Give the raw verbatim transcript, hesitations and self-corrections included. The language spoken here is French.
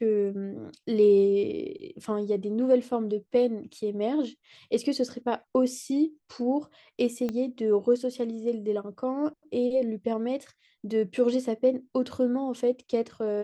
que hum, les... enfin, il y a des nouvelles formes de peine qui émergent, est-ce que ce serait pas aussi pour essayer de resocialiser le délinquant et lui permettre de purger sa peine autrement en fait qu'être euh,